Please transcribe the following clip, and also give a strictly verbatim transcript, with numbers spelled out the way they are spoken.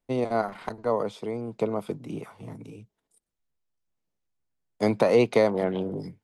هي حاجة وعشرين كلمة في الدقيقة يعني. انت ايه كام يعني؟